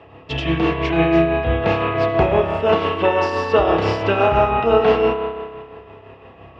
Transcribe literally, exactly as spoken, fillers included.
Children, both of us are stubborn.